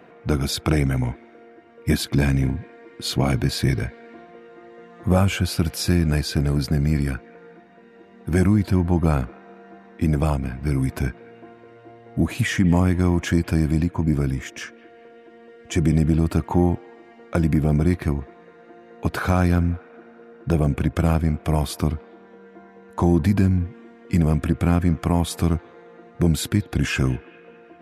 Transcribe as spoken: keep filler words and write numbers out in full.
da ga sprejmemo, je sklenil svoje besede. Vaše srce naj se ne vznemirja. Verujte v Boga in vame verujte. V hiši mojega očeta je veliko bivališč. Če bi ne bilo tako, ali bi vam rekel, odhajam, da vam pripravim prostor. Ko odidem in vam pripravim prostor, bom spet prišel